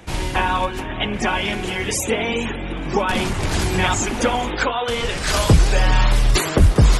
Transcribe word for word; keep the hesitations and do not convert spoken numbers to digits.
out, and I am here to stay right now, so don't call it a comeback.